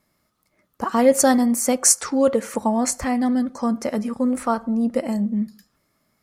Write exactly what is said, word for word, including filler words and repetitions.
Bei all seinen sechs Tour-de-France-Teilnahmen konnte er die Rundfahrt nie beenden.